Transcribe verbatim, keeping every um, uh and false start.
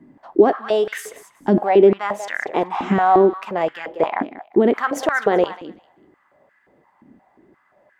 What makes a great investor, and how can I get there? When it comes to our money,